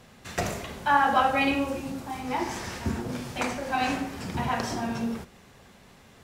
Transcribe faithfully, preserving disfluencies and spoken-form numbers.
Uh, Bob Graney will be playing next. Um, thanks for coming. I have some